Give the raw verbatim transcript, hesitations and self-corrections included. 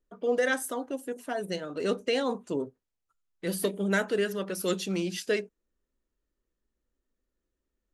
a ponderação que eu fico fazendo. Eu tento, eu sou por natureza uma pessoa otimista e